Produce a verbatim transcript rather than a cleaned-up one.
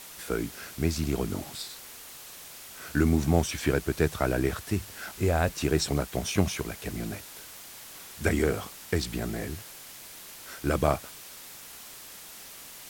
feuilles, mais il y renonce. Le mouvement suffirait peut-être à l'alerter et à attirer son attention sur la camionnette. D'ailleurs, est-ce bien elle? Là-bas,